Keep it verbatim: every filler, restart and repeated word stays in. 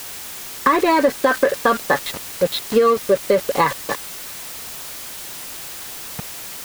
I'd add a separate subsection which deals with this aspect.